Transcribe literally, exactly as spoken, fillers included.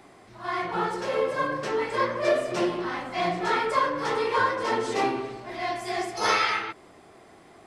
I want to duck, my duck is me. I fed my duck under yonder tree. Her lips is quack.